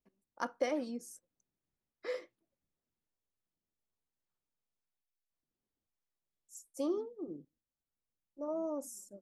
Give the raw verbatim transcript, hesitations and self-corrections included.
Até isso. Sim, nossa.